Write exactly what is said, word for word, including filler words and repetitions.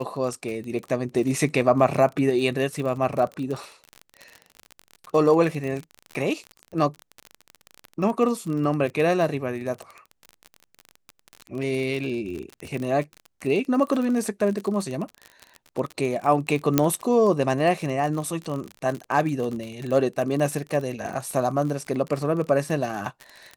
ojos que directamente dice que va más rápido y en realidad sí va más rápido. O luego el general Craig, no, no me acuerdo su nombre, que era la rivalidad. El general Craig, no me acuerdo bien exactamente cómo se llama, porque aunque conozco de manera general, no soy ton- tan ávido en el lore también acerca de las salamandras, que en lo personal me parece la